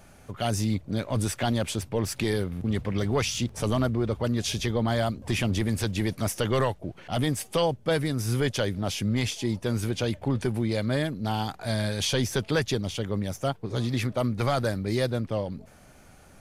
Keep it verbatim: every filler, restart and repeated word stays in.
okazji odzyskania przez Polskę niepodległości sadzone były dokładnie trzeciego maja tysiąc dziewięćset dziewiętnastego roku. A więc to pewien zwyczaj w naszym mieście i ten zwyczaj kultywujemy na sześćsetlecie naszego miasta. Posadziliśmy tam dwa dęby. Jeden to